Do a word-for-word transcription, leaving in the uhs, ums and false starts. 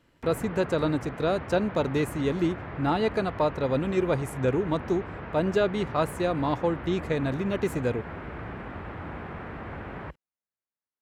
ಪ್ರಸಿದ್ಧ ಚಲನಚಿತ್ರ ಚನ್ ಪರ್ದೇಸಿಯಲ್ಲಿ ನಾಯಕನ ಪಾತ್ರವನ್ನು ನಿರ್ವಹಿಸಿದರು ಮತ್ತು ಪಂಜಾಬಿ ಹಾಸ್ಯ ಮಾಹೌಲ್ ಠೀಕ್ ಹೈ ನಲ್ಲಿ ನಟಿಸಿದರು.